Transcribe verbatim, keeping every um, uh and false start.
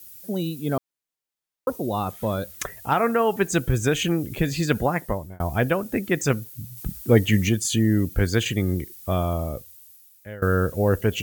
definitely, you know, worth a lot, but I don't know if it's a position because he's a black belt now. I don't think it's a like jiu-jitsu positioning uh, error, or if it's